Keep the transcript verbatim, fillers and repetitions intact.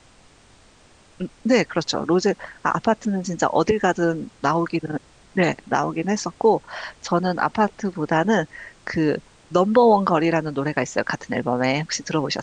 음, 네, 그렇죠. 로제, 아, 아파트는 진짜 어딜 가든 나오기는, 네, 나오긴 했었고, 저는 아파트보다는 그 넘버원 거리라는 노래가 있어요. 같은 앨범에. 혹시 들어보셨어요?